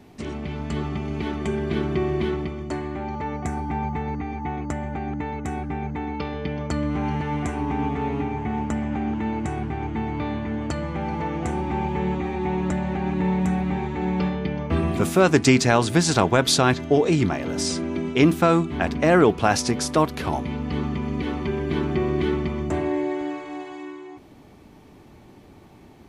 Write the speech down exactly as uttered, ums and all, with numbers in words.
For further details, visit our website or email us info at ariel plastics dot com.